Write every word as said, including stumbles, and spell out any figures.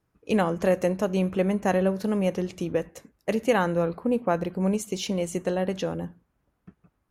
Inoltre tentò di implementare l'autonomia del Tibet, ritirando alcuni quadri comunisti cinesi dalla regione.